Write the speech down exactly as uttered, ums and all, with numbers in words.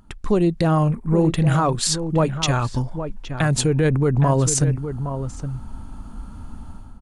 Put it down, Roten House, Whitechapel, answered Edward Mollison.